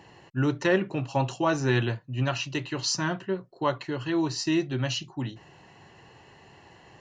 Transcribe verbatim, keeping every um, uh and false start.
L'hôtel comprend trois ailes, d'une architecture simple quoique rehaussée de mâchicoulis.